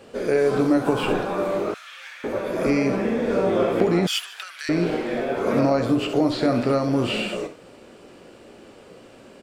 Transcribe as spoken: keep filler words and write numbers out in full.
é, do Mercosul. E por isso também nós nos concentramos